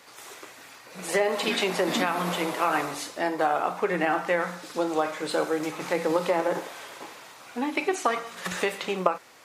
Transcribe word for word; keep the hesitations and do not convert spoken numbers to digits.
Zen Teachings in Challenging Times, and uh, I'll put it out there when the lecture's over, and you can take a look at it. And I think it's like fifteen bucks.